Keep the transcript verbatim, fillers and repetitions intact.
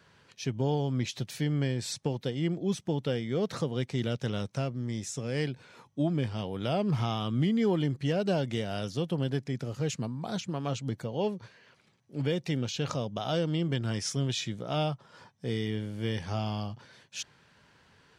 שבו משתתפים ספורטאים וספורטאיות, חברי קהילת הלהט"ב מישראל ומהעולם. המיני אולימפיאדה הגאה הזאת עומדת להתרחש ממש ממש בקרוב, ותימשך ארבעה ימים בין ה-עשרים ושבעה וה...